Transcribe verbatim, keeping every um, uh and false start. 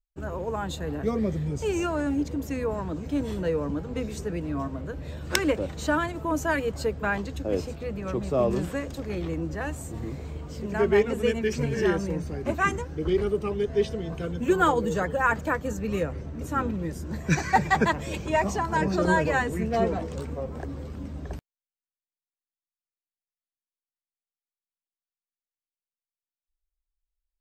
olan şeyler. Yormadım diyorsun. Yok, hiç kimseyi yormadım. Kendimi de yormadım. Bebiş de beni yormadı. Öyle evet. Şahane bir konser geçecek bence. Çok evet. teşekkür ediyorum çok hepinize. Çok eğleneceğiz. Hı -hı. Şimdiden ben de Zeynep'in heyecanlıyım. Efendim? Bebeğin adı tam netleşti mi? İnternet Luna olacak. Artık herkes biliyor. Sen bilmiyorsun. İyi akşamlar. Kolay gelsin. Bay bay.